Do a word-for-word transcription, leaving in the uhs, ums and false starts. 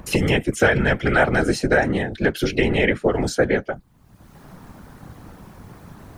Неофициальное пленарное заседание для обсуждения реформы Совета.